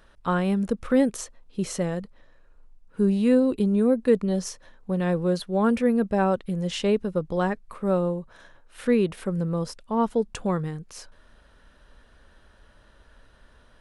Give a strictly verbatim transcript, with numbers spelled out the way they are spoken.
"I am the prince," he said, "who you, in your goodness, when I was wandering about in the shape of a black crow, freed from the most awful torments."